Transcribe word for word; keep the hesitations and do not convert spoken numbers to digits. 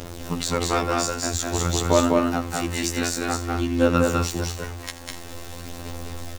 conservades es corresponen amb finestres amb llinda de fusta.